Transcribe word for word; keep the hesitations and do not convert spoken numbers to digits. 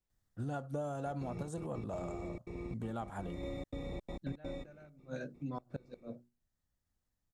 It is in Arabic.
اللاعب ده لاعب معتزل ولا بيلعب حاليا؟ اللاعب ده لاعب معتزل.